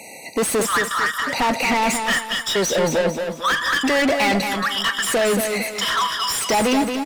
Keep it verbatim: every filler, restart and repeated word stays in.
This is this podcast features over one hundred forty episodes to help you study,